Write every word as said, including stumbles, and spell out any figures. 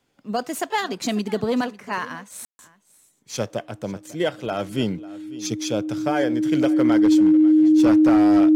בוא תספר לי, כשמתגברים על כעס. שאתה אתה מצליח להבין שכשאתה חי, אני אתחיל דווקא מהגשמי, שאתה